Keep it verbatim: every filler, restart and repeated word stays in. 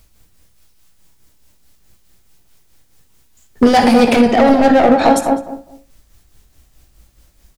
لا، هي كانت أول مرة أروح أصلا.